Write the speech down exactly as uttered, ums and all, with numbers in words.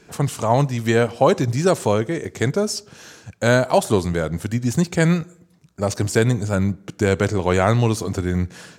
von Frauen, die wir heute in dieser Folge, ihr kennt das, äh, auslosen werden. Für die, die es nicht kennen, Last Game Standing ist ein der Battle Royale Modus unter den